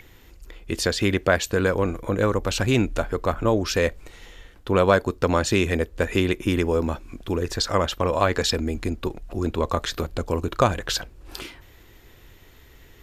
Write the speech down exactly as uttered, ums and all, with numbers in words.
Itse asiassa hiilipäästöille on, on Euroopassa hinta, joka nousee, tulee vaikuttamaan siihen, että hiili, hiilivoima tulee itse asiassa alas paljon aikaisemminkin tu, kuin tuo kaksituhattakolmekymmentäkahdeksan.